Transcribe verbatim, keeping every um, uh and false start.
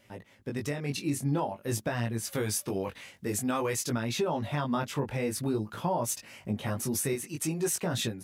But the damage is not as bad as first thought. There's no estimation on how much repairs will cost, and council says it's in discussions